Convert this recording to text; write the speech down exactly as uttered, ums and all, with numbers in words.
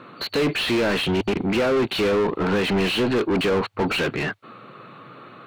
Z tej przyjaźni Biały Kieł weźmie żywy udział w pogrzebie.